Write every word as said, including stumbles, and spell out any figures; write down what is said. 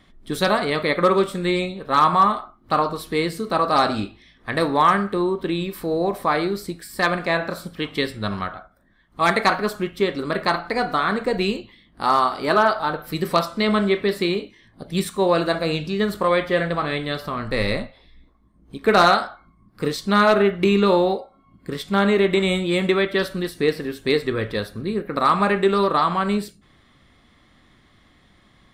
చూసారా ఎక్కడి వరకు వచ్చింది, రామ తర్వాత స్పేస్ తర్వాత ఆర్ఈ అంటే one two three four five six seven characters split చేసింది అనమాట. అంటే కరెక్ట్గా స్ప్లిట్ చేయట్లేదు. మరి కరెక్ట్గా దానికి అది ఎలా ఇది ఫస్ట్ నేమ్ అని చెప్పేసి తీసుకోవాలి, దానికి ఇంటెలిజెన్స్ ప్రొవైడ్ చేయాలంటే మనం ఏం చేస్తామంటే ఇక్కడ కృష్ణారెడ్డిలో కృష్ణాని రెడ్డిని ఏం డివైడ్ చేస్తుంది, స్పేస్ స్పేస్ డివైడ్ చేస్తుంది. ఇక్కడ రామారెడ్డిలో రామాని